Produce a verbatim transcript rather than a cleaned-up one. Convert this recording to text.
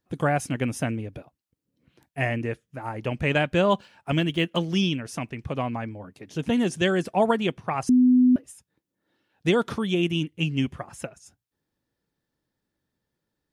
the grass and they're going to send me a bill. And if I don't pay that bill, I'm going to get a lien or something put on my mortgage. The thing is, there is already a process in place. They're creating a new process.